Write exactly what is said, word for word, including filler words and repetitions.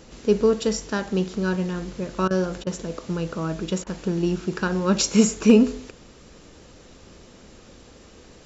they both just start making out and we're all just like, oh my god, we just have to leave, we can't watch this thing.